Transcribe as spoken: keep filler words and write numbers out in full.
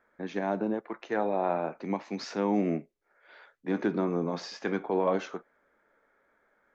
A geada, né, porque ela tem uma função dentro do no nosso sistema ecológico